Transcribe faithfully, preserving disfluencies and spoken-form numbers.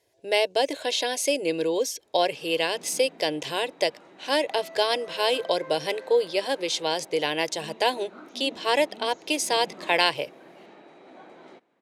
मैं बदख़शां से निमरोज़ और हेरात से कंधार तक हर अफ़गान भाई और बहन को यह विश्वास दिलाना चाहता हूँ कि भारत आपके साथ खड़ा है।